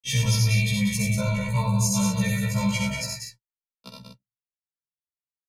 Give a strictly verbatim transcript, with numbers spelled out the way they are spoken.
She was made to maintain that performance on a different contract.